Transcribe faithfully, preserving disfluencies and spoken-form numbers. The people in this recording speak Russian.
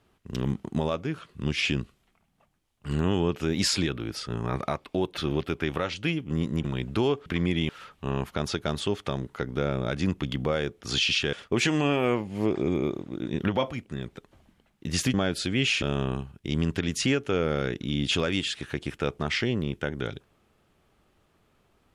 молодых мужчин, ну, вот, исследуется от, от вот этой вражды не, не, до примирения. В конце концов, там, когда один погибает, защищая. В общем, любопытно это. И действительно маются вещи и менталитета, и человеческих каких-то отношений и так далее.